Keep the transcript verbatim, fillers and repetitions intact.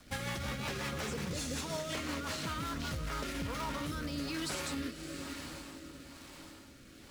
There's a big hole in my heart where all the money used to